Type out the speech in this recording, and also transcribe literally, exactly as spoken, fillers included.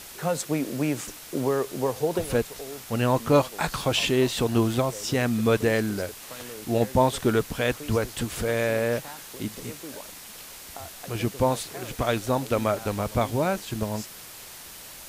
En fait, on est encore accroché sur nos anciens modèles où on pense que le prêtre doit tout faire. Et, et, je pense, par exemple, dans ma, dans ma paroisse, je me rends